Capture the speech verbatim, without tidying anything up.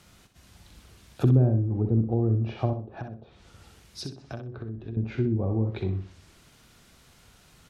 A man with an orange hard hat sits anchored in a tree while working.